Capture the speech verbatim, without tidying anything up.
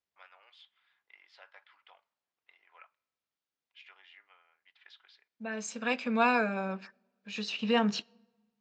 permanence et ça attaque tout le temps et voilà. Je te résume, heu, vite fait ce que c'est. Bah, c'est vrai que moi, heu, je suivais un petit